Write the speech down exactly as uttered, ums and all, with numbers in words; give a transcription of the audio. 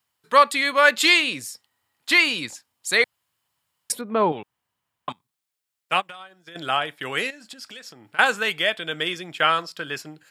Brought to you by cheese. Cheese. Say with mole. Sometimes in life, your ears just glisten as they get an amazing chance to listen